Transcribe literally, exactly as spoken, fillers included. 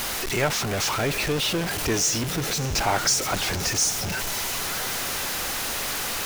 der von der Freikirche der Siebenten-Tags-Adventisten.